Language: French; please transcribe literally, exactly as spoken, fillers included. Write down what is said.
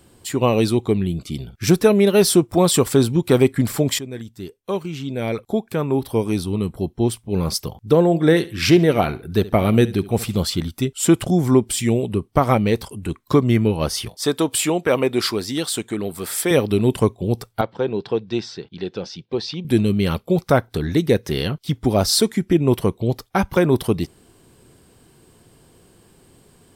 sur un réseau comme LinkedIn. Je terminerai ce point sur Facebook avec une fonctionnalité originale qu'aucun autre réseau ne propose pour l'instant. Dans l'onglet Général des paramètres de confidentialité se trouve l'option de paramètres de commémoration. Cette option permet de choisir ce que l'on veut faire de notre compte après notre décès. Il est ainsi possible de nommer un contact légataire qui pourra s'occuper de notre compte après notre décès.